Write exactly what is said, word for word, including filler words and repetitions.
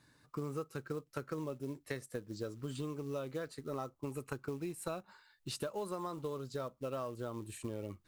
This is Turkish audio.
aklınıza takılıp takılmadığını test edeceğiz. Bu jingle'lar gerçekten aklınıza takıldıysa işte o zaman doğru cevapları alacağımı düşünüyorum.